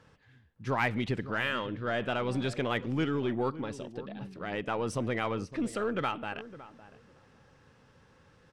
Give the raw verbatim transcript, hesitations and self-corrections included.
drive me to the ground, right? That I wasn't just going to like literally work myself to death, right? That was something I was concerned about that.